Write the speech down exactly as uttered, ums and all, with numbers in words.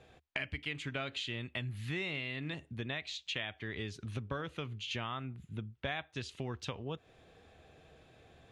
epic introduction, and then the next chapter is the birth of John the Baptist foretold. What?